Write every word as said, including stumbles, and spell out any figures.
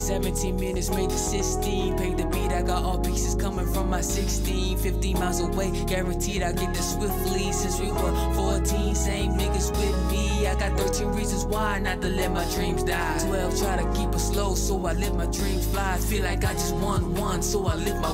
seventeen minutes made the sixteen. Paid the beat, I got all pieces coming from my sixteen. fifty miles away, guaranteed I get there swiftly. Since we were fourteen, same niggas with me. I got thirteen reasons why not to let my dreams die. Twelve try to keep it slow, so I let my dreams fly. Feel like I just won one, so I live my